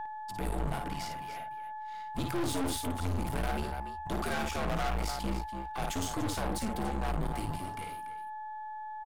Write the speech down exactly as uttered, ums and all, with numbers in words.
zbyl na prízemie. Vyklzol z vstupnými dverami, dokráčal na námestie a čoskoro sa ocitol na Notting Hill Gate.